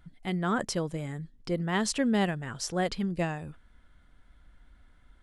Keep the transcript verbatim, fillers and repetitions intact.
and not till then did Master Meadow Mouse let him go.